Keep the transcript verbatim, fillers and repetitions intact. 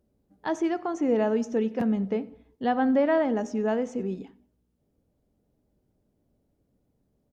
Ha sido considerado históricamente la bandera de la ciudad de Sevilla.